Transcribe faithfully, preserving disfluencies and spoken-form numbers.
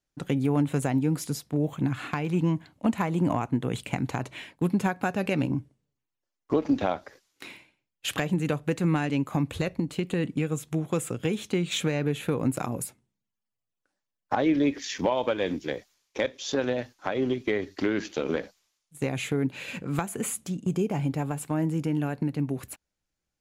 Region für sein jüngstes Buch nach Heiligen und heiligen Orten durchkämmt hat. Guten Tag, Pater Gemming. Guten Tag. Sprechen Sie doch bitte mal den kompletten Titel Ihres Buches richtig schwäbisch für uns aus. Heiliges Schwaberländle, Käpsele, heilige Klösterle. Sehr schön. Was ist die Idee dahinter? Was wollen Sie den Leuten mit dem Buch zeigen?